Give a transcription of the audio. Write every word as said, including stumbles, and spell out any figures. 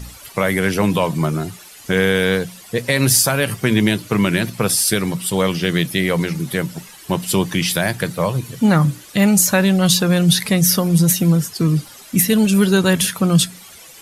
para a Igreja é um dogma, não é? É necessário arrependimento permanente para ser uma pessoa L G B T e ao mesmo tempo uma pessoa cristã, católica? Não, é necessário nós sabermos quem somos acima de tudo e sermos verdadeiros connosco